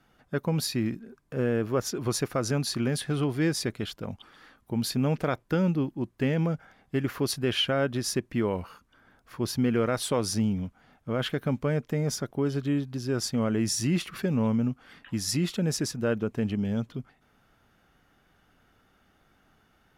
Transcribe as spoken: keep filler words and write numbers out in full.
É como se é, você fazendo silêncio resolvesse a questão. Como se não tratando o tema ele fosse deixar de ser pior, fosse melhorar sozinho. Eu acho que a campanha tem essa coisa de dizer assim, olha, existe o fenômeno, existe a necessidade do atendimento.